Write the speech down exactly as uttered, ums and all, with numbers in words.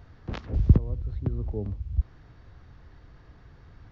салаты с языком